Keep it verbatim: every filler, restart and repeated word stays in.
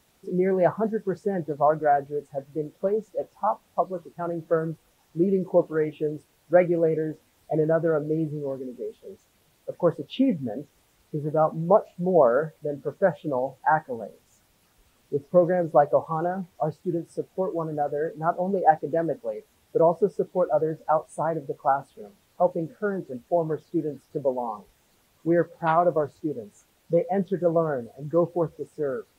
Nearly one hundred percent of our graduates have been placed at top public accounting firms, leading corporations, regulators, and in other amazing organizations. Of course, achievement is about much more than professional accolades. With programs like Ohana, our students support one another not only academically, but also support others outside of the classroom, helping current and former students to belong. We are proud of our students. They enter to learn and go forth to serve.